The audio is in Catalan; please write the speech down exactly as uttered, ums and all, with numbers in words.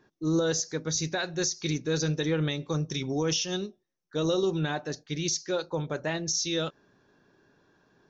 Les capacitats descrites anteriorment contribueixen que l'alumnat adquirisca competència